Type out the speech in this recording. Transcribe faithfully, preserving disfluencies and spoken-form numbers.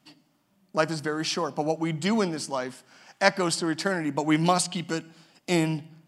Life is very short, but what we do in this life echoes through eternity, but we must keep it in